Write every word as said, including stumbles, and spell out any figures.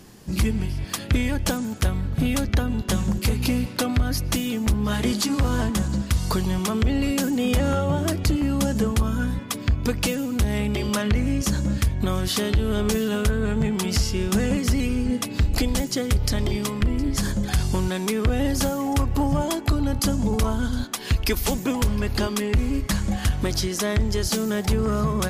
Give me hiyo tam tam, hiyo tam tam, keki kama steam marijuana. Kwenye mamilioni ya watu you are the one, peke unayenimaliza. Na ushajua bila wewe mimi siwezi, kinacha itaniumiza. Unaniweza uwepo wako natambua, kifupi umekamilika. Mechi za nje si unajua